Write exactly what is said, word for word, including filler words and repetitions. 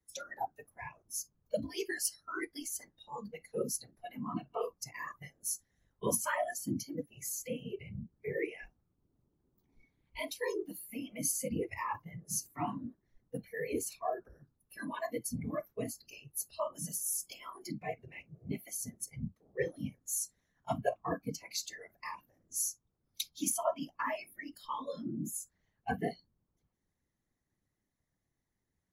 stirred up the crowds. The believers hurriedly sent Paul to the coast and put him on a boat to Athens, while Silas and Timothy stayed in Berea. Entering the famous city of Athens from the Piraeus harbor, through one of its northwest gates, Paul was astounded by the magnificence and brilliance of the architecture of Athens. He saw the ivory columns of the